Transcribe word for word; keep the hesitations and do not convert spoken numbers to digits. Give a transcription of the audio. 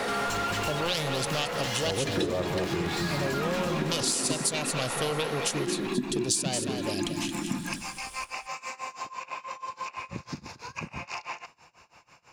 of rain is not objection, and a warm mist sets off my favorite retreat to the side of advantage.